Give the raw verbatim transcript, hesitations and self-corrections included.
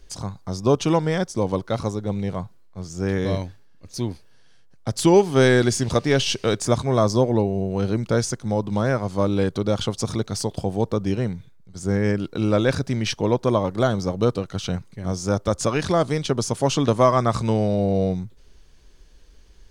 אז דוד שלו מייעץ לו, אבל ככה זה גם נראה. אז... וואו, עצוב. עצוב, ולשמחתי יש, הצלחנו לעזור לו, הוא הרים את העסק מאוד מהר, אבל אתה יודע, עכשיו צריך לכסות חובות אדירים. וזה ללכת עם משקולות על הרגליים, זה הרבה יותר קשה. כן. אז אתה צריך להבין שבסופו של דבר אנחנו...